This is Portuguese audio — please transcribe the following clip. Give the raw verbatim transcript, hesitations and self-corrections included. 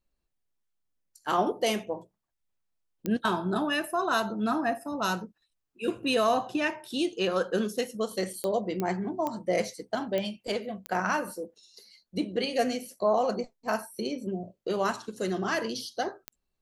Há um tempo. Não, não é falado, não é falado. E o pior é que aqui, eu, eu não sei se você soube, mas no Nordeste também teve um caso de briga na escola, de racismo, eu acho que foi no Marista,